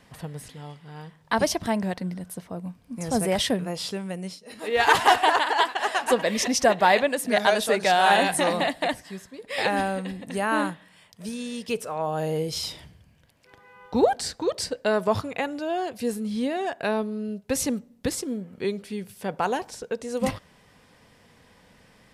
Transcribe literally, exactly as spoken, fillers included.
Vermisst Laura. Aber ich habe reingehört in die letzte Folge. Das ja, war das sehr schön. Wäre schlimm, wenn nicht. Ja. So, wenn ich nicht dabei bin, ist mir ja, alles egal. So. Excuse me? Ähm, ja, wie geht's euch? Gut, gut. Äh, Wochenende. Wir sind hier. Ähm, bisschen, bisschen irgendwie verballert äh, diese Woche.